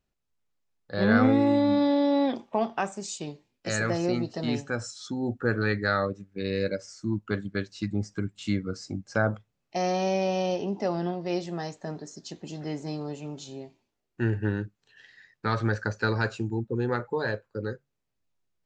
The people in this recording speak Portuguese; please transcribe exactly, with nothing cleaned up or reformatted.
Era um, Hum, com, assisti. Esse era um daí eu vi também. cientista super legal de ver, era super divertido, instrutivo, assim, sabe? É, então, eu não vejo mais tanto esse tipo de desenho hoje em dia. Uhum. Nossa, mas Castelo rá tim também marcou época, né?